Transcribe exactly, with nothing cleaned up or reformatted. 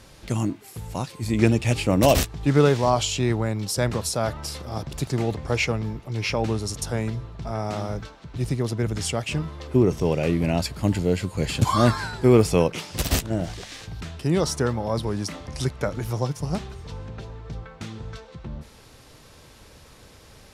going, fuck, is he going to catch it or not? Do you believe last year when Sam got sacked, uh, particularly with all the pressure on, on his shoulders as a team, uh, do you think it was a bit of a distraction? Who would have thought, eh? You're going to ask a controversial question. eh? Who would have thought? Yeah. Can you not stare in my eyes while you just lick that envelope like that?